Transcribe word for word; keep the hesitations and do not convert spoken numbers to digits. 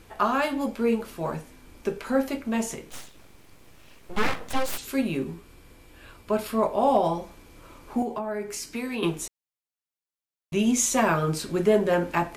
I will bring forth the perfect message, not just for you, but for all who are experiencing these sounds within them at